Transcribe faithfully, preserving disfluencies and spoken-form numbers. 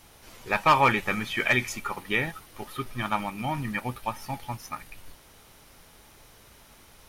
La parole est à Monsieur Alexis Corbière, pour soutenir l'amendement numéro trois cent trente-cinq.